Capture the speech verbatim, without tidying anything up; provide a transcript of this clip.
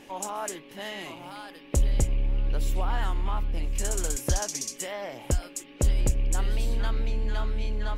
Hearted pain. That's why I'm off painkillers every day. Not me, not me, not me, not